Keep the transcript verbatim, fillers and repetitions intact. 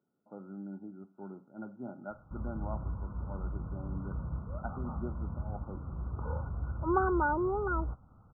And then he just sort of, and again, that's the Ben Roethlisberger part of his game that I think gives us all hope. Mama, you like